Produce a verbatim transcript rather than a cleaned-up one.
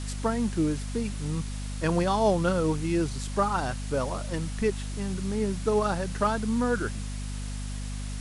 sprang to his feet, and, and we all know he is a spry fella, and pitched into me as though I had tried to murder him.